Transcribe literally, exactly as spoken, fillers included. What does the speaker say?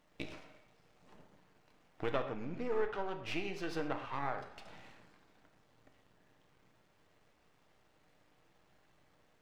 without the miracle of Jesus in the heart,